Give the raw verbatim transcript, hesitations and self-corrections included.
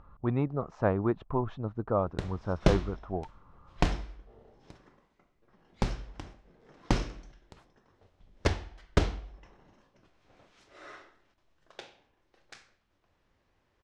We need not say which portion of the garden was her favourite walk.